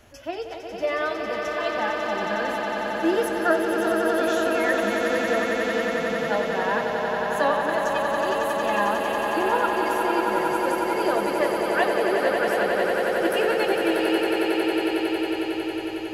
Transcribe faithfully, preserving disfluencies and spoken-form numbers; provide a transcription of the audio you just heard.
Take down the tie-back holders. These curtains are really sheer and you really don't need to be held back. So I'm going to take these down. You don't want me to save this, this video, because I'm going to do it for something. It's either going to be